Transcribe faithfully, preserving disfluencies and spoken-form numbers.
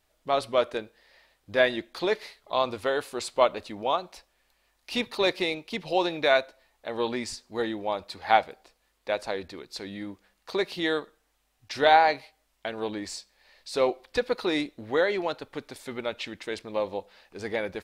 mouse button, then you click on the very first spot that you want, keep clicking, keep holding that, and release where you want to have it. That's how you do it. So you click here, drag, and release. So typically where you want to put the Fibonacci retracement level is again a different